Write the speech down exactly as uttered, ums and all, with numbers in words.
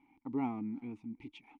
a brown earthen pitcher.